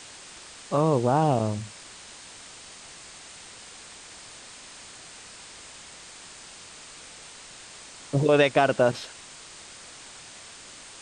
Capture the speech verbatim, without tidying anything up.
Oh, wow. Un juego de cartas.